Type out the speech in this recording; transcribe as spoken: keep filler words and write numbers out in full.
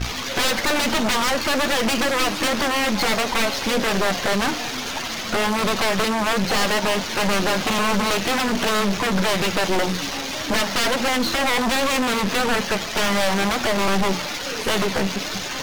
आजकल मैं तो बाहर से अगर रेडी करवाती हूँ तो वो ज़्यादा कॉस्टली पड़ जाता है ना, तो मेरे अकॉर्डिंग वो ज़्यादा बेस्ट पड़ेगा कि लोग लेके हम ट्रेन खुद रेडी कर लें। बस सारे फ्रेंड्स तो होंगे, वो मिलकर हो सकता है ना, करना ही रेडी कर सकते।